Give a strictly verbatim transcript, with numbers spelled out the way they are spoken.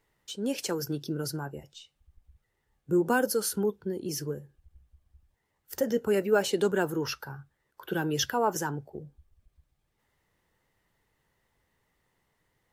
Nie chciał z nikim rozmawiać. Był bardzo smutny i zły. Wtedy pojawiła się dobra wróżka, która mieszkała w zamku.